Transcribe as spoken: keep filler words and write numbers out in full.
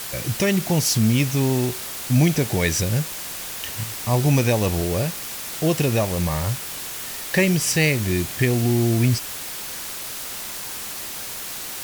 tenho consumido muita coisa, alguma dela boa, outra dela má. Quem me segue pelo Instagram